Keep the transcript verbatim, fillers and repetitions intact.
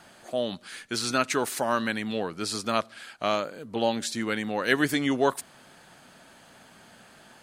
home. This is not your farm anymore. This is not uh, belongs to you anymore. Everything you work for